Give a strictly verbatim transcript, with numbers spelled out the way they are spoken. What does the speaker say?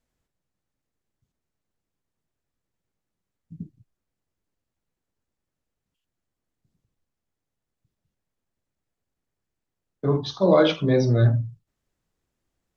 Pelo psicológico mesmo, né?